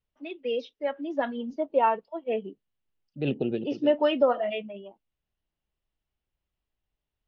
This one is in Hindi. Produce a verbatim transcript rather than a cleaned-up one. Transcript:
अपने देश पे अपनी जमीन से प्यार तो है ही। बिल्कुल बिल्कुल इसमें बिल्कुल। कोई दो राय नहीं है।